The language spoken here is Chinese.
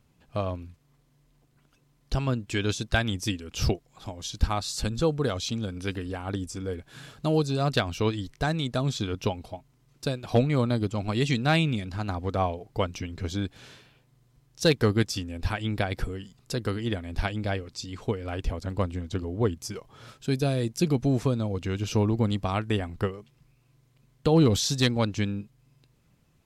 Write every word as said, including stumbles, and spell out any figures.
嗯，他们觉得是丹尼自己的错，哦，是他承受不了新人这个压力之类的。那我只要讲说，以丹尼当时的状况，在红牛那个状况，也许那一年他拿不到冠军，可是再隔个几年他应该可以，再隔个一两年他应该有机会来挑战冠军的这个位置哦。所以在这个部分呢，我觉得就说，如果你把两个都有世界冠军